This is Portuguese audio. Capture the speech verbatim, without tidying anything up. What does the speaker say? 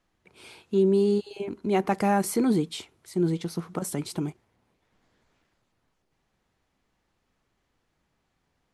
E me, me ataca sinusite. Sinusite eu sofro bastante também.